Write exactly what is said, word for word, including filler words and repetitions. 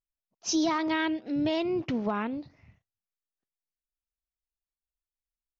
Ti angen mynd 'wan.